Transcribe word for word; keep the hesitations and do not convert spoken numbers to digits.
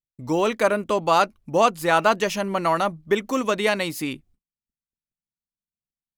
ਗੋਲ ਕਰਨ ਤੋਂ ਬਾਅਦ ਬਹੁਤ ਜ਼ਿਆਦਾ ਜਸ਼ਨ ਮਨਾਉਣਾ ਬਿਲਕੁਲ ਵਧੀਆ ਨਹੀਂ ਸੀ।